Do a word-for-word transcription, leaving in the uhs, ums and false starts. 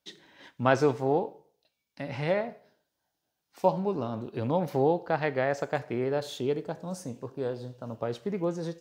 mas eu vou reformulando. Eu não vou carregar essa carteira cheia de cartão assim, porque a gente está num país perigoso e a gente